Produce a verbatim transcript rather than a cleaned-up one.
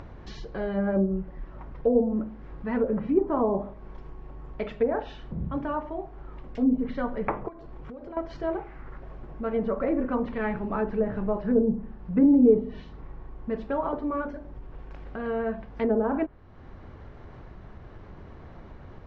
Um, om, we hebben een viertal experts aan tafel om die zichzelf even kort voor te laten stellen. Waarin ze ook even de kans krijgen om uit te leggen wat hun binding is met spelautomaten. Uh, en daarna weer